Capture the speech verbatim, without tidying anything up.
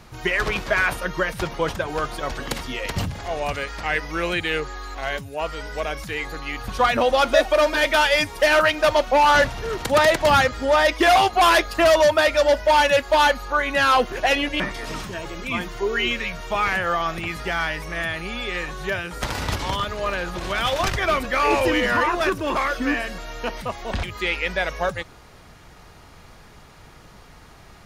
very fast, aggressive push that works out for U T A. I love it. I really do. I love what I'm seeing from you. Try and hold on to this, but Omega is tearing them apart. Play by play, kill by kill. Omega will find a five three now, and you need. He's breathing fire on these guys, man. He is just on one as well. Look at him go it's here. He lets Cartman. U T A in that apartment.